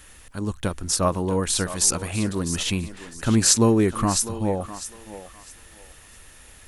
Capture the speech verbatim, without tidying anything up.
I looked up and saw the lower surface of a handling machine coming slowly across the hole.